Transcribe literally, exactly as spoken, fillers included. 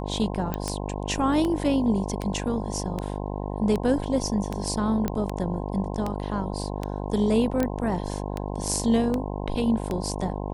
she gasped, trying vainly to control herself, and they both listened to the sound above them in the dark house, the laboured breath, the slow, painful step.